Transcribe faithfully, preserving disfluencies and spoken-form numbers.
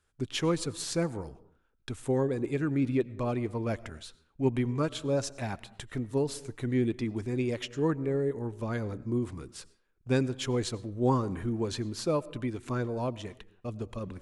The choice of several to form an intermediate body of electors will be much less apt to convulse the community with any extraordinary or violent movements than the choice of one who was himself to be the final object of the public